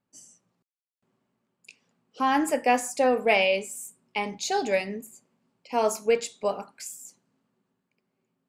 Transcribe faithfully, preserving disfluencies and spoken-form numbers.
Hans Augusto Reyes and Children's tells which books.